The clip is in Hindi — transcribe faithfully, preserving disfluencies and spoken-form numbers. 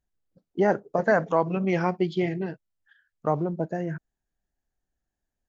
यार पता है प्रॉब्लम यहाँ पे ये है ना, प्रॉब्लम पता है यहाँ